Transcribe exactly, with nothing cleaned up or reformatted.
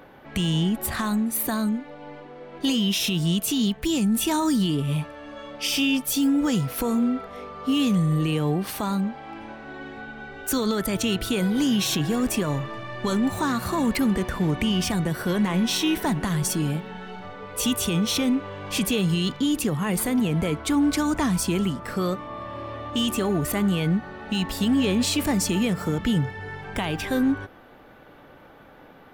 涤沧桑。历史遗迹遍郊野，诗经卫风韵流芳。坐落在这片历史悠久、文化厚重的土地上的河南师范大学，其前身是建于一九二三年的中州大学理科，一九五三年与平原师范学院合并，改称